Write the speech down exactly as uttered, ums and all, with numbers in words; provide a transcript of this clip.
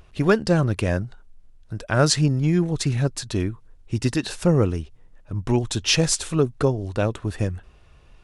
He went down again, and as he knew what he had to do, he did it thoroughly, and brought a chest full of gold out with him.